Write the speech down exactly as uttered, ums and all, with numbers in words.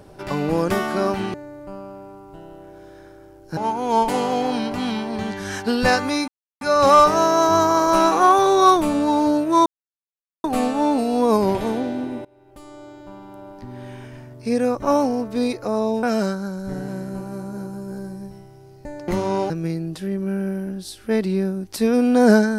I wanna come home. Let me go. It'll all be alright. I'm in Dreamers Radio tonight.